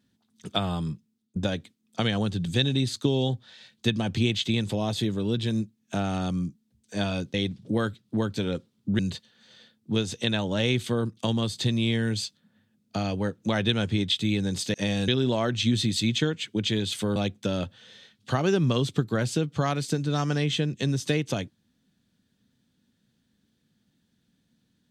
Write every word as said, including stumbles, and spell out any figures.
um, like, I mean, I went to divinity school, did my P H D in philosophy of religion. Um, uh, they work worked at a was in L A for almost ten years, uh, where where I did my P H D, and then stayed in a really large U C C church, which is for like the probably the most progressive Protestant denomination in the States, like.